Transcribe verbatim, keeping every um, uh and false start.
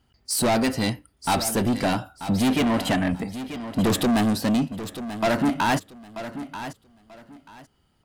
स्वागत है आप सभी का जीके नोट चैनल पे। दोस्तों मैं हूं सनी और अपने आज और अपने आज